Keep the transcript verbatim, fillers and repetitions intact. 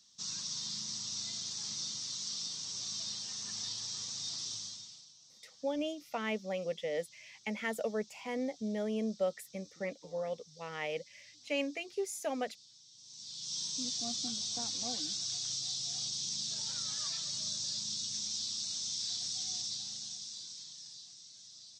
twenty-five languages and has over ten million books in print worldwide. Jane, thank you so much. He just wants him to stop mowing.